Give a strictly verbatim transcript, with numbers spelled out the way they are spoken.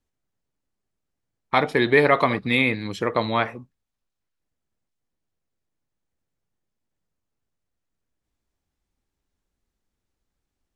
حرف الب رقم اتنين مش رقم واحد.